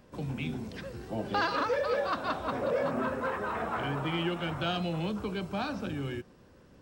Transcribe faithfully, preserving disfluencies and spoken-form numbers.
Conmigo. Okay. Valentín y yo cantábamos juntos. ¿Qué pasa, yo?